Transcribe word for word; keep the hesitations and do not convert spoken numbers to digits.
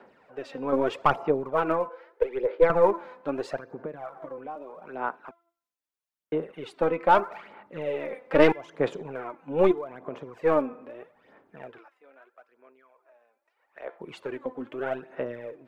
de ese nuevo espacio urbano privilegiado, donde se recupera, por un lado, la, la histórica. Eh, creemos que es una muy buena consecución de, en relación al patrimonio eh, histórico-cultural eh,